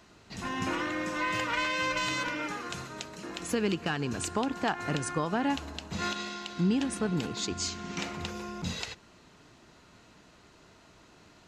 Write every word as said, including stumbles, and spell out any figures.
Sa velikanima sporta razgovara Miroslav Nešić.